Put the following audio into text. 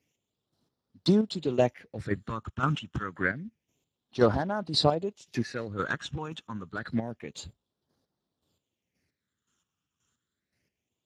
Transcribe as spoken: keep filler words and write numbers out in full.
Due to the lack of a bug bounty program, Johanna decided to sell her exploit on the black market.